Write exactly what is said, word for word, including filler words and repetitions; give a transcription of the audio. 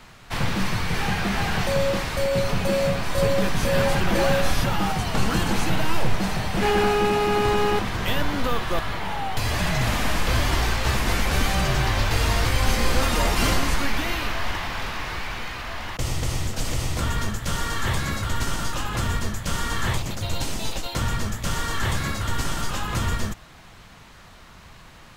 End of the Chicago wins the game.